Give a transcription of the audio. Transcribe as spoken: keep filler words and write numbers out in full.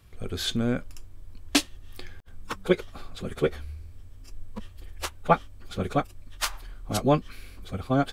Load a snare. Click, slowly click. Clap, slowly clap. Hi-hat one, slowly hi-hat.